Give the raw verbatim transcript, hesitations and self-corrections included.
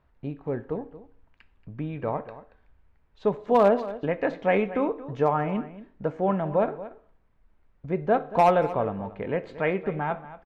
equal to B dot. So first let us try to join the phone number with the caller column. Okay, let's try to map